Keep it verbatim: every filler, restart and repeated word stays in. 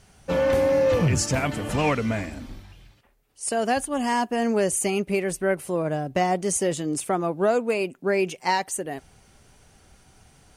It's time for Florida Man. So that's what happened with Saint Petersburg, Florida. Bad decisions from a road rage accident.